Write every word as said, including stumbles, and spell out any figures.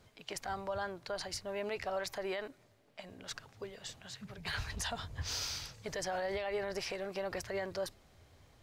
y que estaban volando todas a seis de noviembre y que ahora estarían en Los Capullos, no sé por qué lo pensaba. Entonces ahora llegarían y nos dijeron que no, que estarían todas